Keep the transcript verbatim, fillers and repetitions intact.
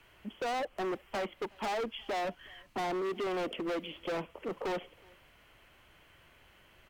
website and the Facebook page, so um, you do need to register, of course.